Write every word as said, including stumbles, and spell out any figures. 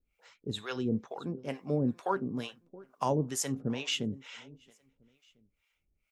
is really important. And more importantly, all of this information